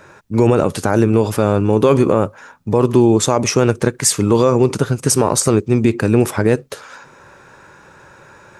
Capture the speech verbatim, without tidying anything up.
جمل او تتعلم لغة، فالموضوع بيبقى برضو صعب شوية انك تركز في اللغة وانت داخل تسمع اصلا الاتنين بيتكلموا في حاجات